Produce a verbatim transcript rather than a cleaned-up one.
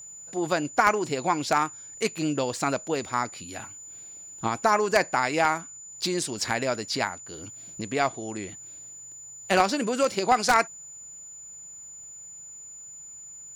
部分，大陆铁矿砂已经落三十八趴去啊！啊，大陆在打压金属材料的价格，你不要忽略。哎，老师，你不是说铁矿砂